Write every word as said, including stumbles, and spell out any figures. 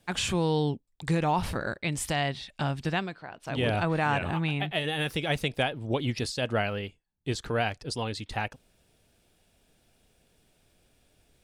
actual good offer instead of the Democrats. I yeah. would I would add. Yeah. I mean, and, and I think I think that what you just said, Riley, is correct as long as you tackle